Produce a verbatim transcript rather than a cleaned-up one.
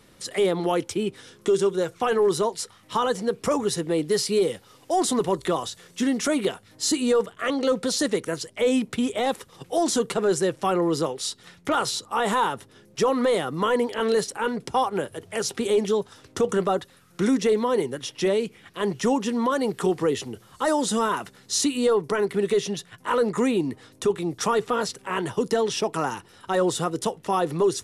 A M Y T goes over their final results, highlighting the progress they've made this year. Also on the podcast, Julian Traeger, C E O of Anglo Pacific, that's A P F, also covers their final results. Plus, I have John Mayer, mining analyst and partner at S P Angel, talking about Blue Jay Mining, that's Jay, and Georgian Mining Corporation. I also have C E O of Brand Communications, Alan Green, talking TriFast and Hotel Chocolat. I also have the top five most